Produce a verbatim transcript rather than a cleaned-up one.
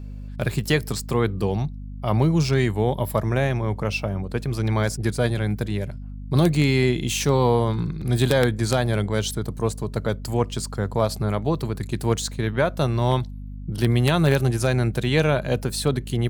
Архитектор строит дом, а мы уже его оформляем и украшаем. Вот этим занимается дизайнер интерьера. Многие еще наделяют дизайнера, говорят, что это просто вот такая творческая классная работа, вы такие творческие ребята, но для меня, наверное, дизайн интерьера — это все-таки не